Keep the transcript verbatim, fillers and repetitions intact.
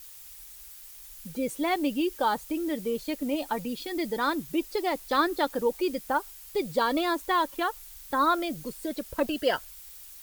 जिसलै मिगी कास्टिंग निर्देशक ने आडीशन दे दरान बिच्च गै चानचक्क रोकी दित्ता ते जाने आस्तै आखेआ तां में गुस्से च फटी पेआ।